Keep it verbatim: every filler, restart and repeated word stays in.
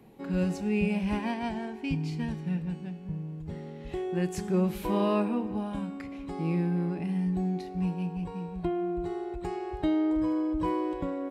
'Cause we have each other. Let's go for a walk, you and me.